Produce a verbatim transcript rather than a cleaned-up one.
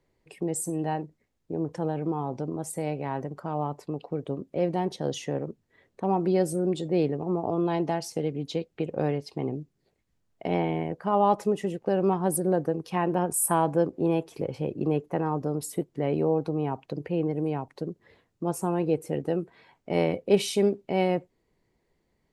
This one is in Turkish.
kümesinden yumurtalarımı aldım, masaya geldim, kahvaltımı kurdum. Evden çalışıyorum. Tamam bir yazılımcı değilim ama online ders verebilecek bir öğretmenim. Ee, kahvaltımı çocuklarıma hazırladım. Kendi sağdığım inekle, şey, inekten aldığım sütle yoğurdumu yaptım, peynirimi yaptım. Masama getirdim. Ee, eşim e,